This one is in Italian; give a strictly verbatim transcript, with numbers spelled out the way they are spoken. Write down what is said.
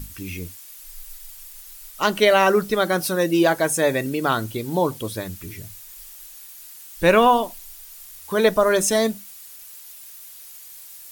semplici. Anche la, l'ultima canzone di acca sette, Mi manchi, è molto semplice. Però quelle parole semplici